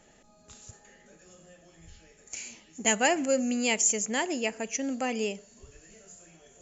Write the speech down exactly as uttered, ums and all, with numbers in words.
давай вы меня все знали я хочу на бали